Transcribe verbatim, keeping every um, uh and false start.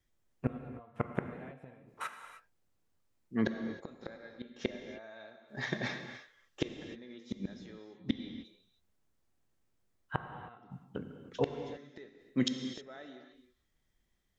No, no, no, por primera vez en, no puedo encontrar a alguien que haga, que entrene en el gimnasio bien. Ah, O mucha gente, mucha gente va a ir